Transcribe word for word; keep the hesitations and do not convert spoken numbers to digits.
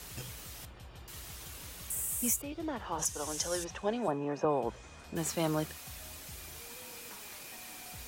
He stayed in that hospital until he was twenty-one years old, and his family